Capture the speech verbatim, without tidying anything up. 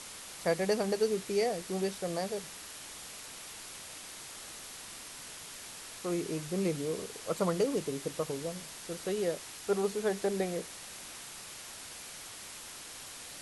Saturday Sunday तो छुट्टी है, क्यों वेस्ट करना है फिर? तो ये एक दिन ले लियो। अच्छा मंडे को भी तेरी फिर तो होगा ना, फिर सही है, फिर उसी साइड चल लेंगे।